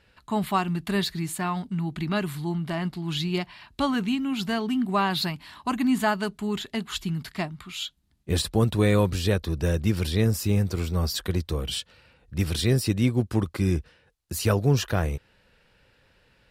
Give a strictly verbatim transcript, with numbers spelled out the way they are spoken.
conforme transcrição no primeiro volume da antologia Paladinos da Linguagem, organizada por Agostinho de Campos. Este ponto é objeto da divergência entre os nossos escritores. Divergência digo porque, se alguns caem